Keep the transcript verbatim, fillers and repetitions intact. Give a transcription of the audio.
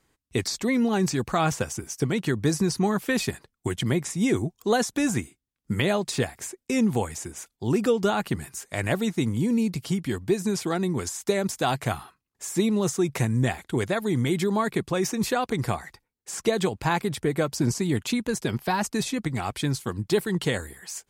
It streamlines your processes to make your business more efficient, which makes you less busy. Mail checks, invoices, legal documents, and everything you need to keep your business running with Stamps dot com. Seamlessly connect with every major marketplace and shopping cart. Schedule package pickups and see your cheapest and fastest shipping options from different carriers.